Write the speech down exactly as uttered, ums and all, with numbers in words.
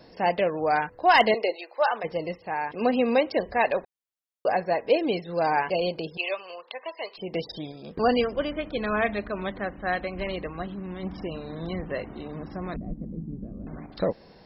sadarwa ko a dandali ko a majalisa muhimmancin kada a zaɓe mai zuwa ga yadda hiranmu ta kasance da shi. Wani yunkuri kake na wayar da kan matasa dangane da muhimmancin yin zaɓe musamman da aka ɗage zaɓen?